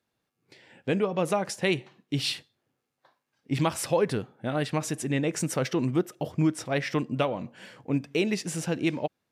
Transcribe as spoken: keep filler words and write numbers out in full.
Wenn du aber sagst, hey, ich, ich mach's heute, ja, ich mach's jetzt in den nächsten zwei Stunden, wird's auch nur zwei Stunden dauern. Und ähnlich ist es halt eben auch